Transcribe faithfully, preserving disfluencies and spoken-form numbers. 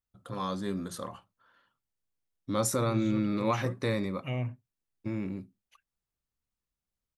كان عظيم بصراحة. مثلا بالظبط. واحد وشوية. تاني بقى. اه. امم